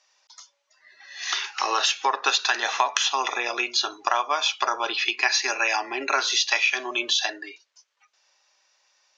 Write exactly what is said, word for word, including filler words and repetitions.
A les portes tallafocs se'ls realitzen proves per verificar si realment resisteixen un incendi.